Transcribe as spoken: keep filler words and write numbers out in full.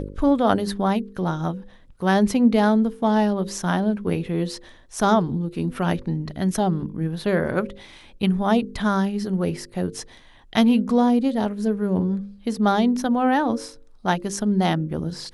pulled on his white glove, glancing down the file of silent waiters, some looking frightened and some reserved, in white ties and waistcoats, and he glided out of the room, his mind somewhere else, like a somnambulist.